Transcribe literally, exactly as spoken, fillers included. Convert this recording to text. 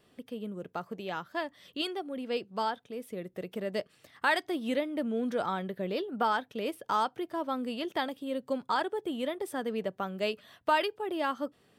நடவடிக்கையின் ஒரு பகுதியாக இந்த முடிவை பார்க்லேஸ் எடுத்திருக்கிறது. அடுத்த இரண்டு மூன்று ஆண்டுகளில் பார்க்லேஸ் ஆப்பிரிக்கா வங்கியில் தனக்கு இருக்கும் அறுபத்தி இரண்டு சதவீத பங்கை படிப்படியாக